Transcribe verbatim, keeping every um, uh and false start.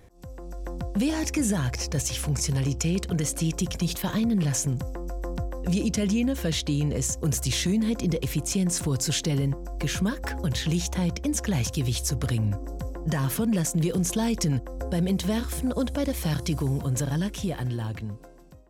Wer hat gesagt, dass sich Funktionalität und Ästhetik nicht vereinen lassen? Wir Italiener verstehen es, uns die Schönheit in der Effizienz vorzustellen, Geschmack und Schlichtheit ins Gleichgewicht zu bringen. Davon lassen wir uns leiten beim Entwerfen und bei der Fertigung unserer Lackieranlagen.